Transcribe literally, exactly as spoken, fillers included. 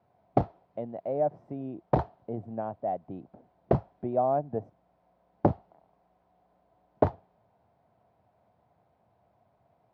And the A F C is not that deep. Beyond this.